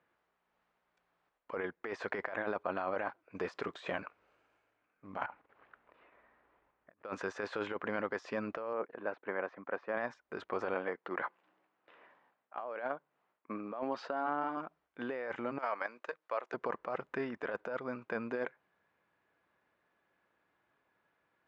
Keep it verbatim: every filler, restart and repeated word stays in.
por el peso que carga la palabra destrucción. Va. Entonces eso es lo primero que siento, las primeras impresiones después de la lectura. Ahora vamos a leerlo nuevamente, parte por parte, y tratar de entender